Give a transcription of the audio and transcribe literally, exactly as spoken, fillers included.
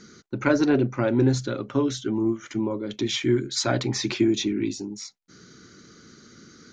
The President and Prime Minister opposed a move to Mogadishu, citing security reasons.